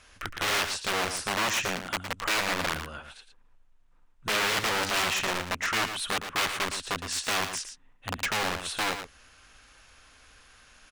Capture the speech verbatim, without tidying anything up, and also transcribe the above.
proposed a solution of the problem I left. The mobilization of the troops with reference to the states and turf. So